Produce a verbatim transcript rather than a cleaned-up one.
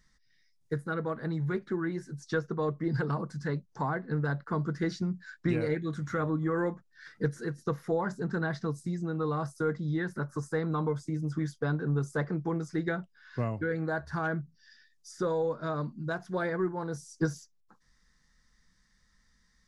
It's not about any victories. It's just about being allowed to take part in that competition, being yeah. able to travel Europe. It's it's the fourth international season in the last thirty years. That's the same number of seasons we've spent in the second Bundesliga wow. during that time. So um, that's why everyone is is